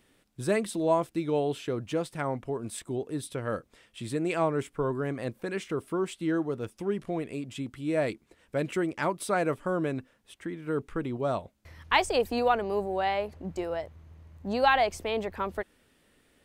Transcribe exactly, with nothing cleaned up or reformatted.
Zhang's lofty goals show just how important school is to her. She's in the honors program and finished her first year with a three point eight G P A. Venturing outside of Herman has treated her pretty well. I say if you want to move away, do it. You got to expand your comfort.